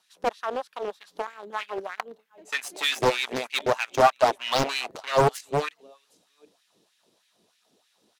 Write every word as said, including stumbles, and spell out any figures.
personas que nos están ayudando. Since Tuesday evening, people have dropped off money, clothes, food.